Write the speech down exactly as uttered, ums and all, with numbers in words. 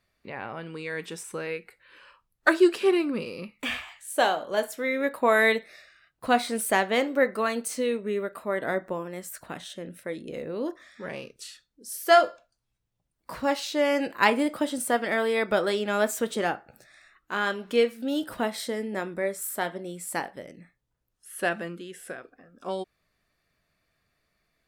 Yeah, and we are just like, are you kidding me? So, let's re-record question seven. We're going to re-record our bonus question for you. Right. So, question, I did question seven earlier, but like, you know, let's switch it up. Um, give me question number seventy-seven. seventy-seven. Oh.